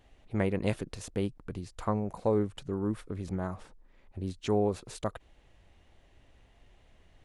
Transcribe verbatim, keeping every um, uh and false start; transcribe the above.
He made an effort to speak, but his tongue clove to the roof of his mouth, and his jaws stuck